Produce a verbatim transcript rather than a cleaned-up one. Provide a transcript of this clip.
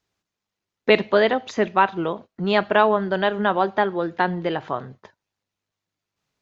Per poder observar-lo, n'hi ha prou amb donar una volta al voltant de la font.